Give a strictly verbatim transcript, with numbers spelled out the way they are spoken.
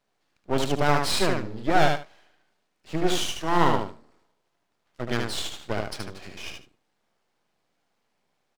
was without sin, yet he was strong against that temptation.